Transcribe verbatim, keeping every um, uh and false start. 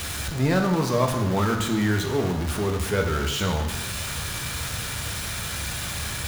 The animal is often one or two years old before the feather is shown.